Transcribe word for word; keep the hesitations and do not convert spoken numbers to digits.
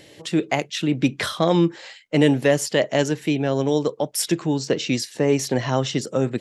to actually become an investor as a female and all the obstacles that she's faced and how she's overcome